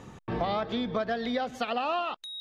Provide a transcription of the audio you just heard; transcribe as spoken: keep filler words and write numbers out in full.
Party बदल लिया साला।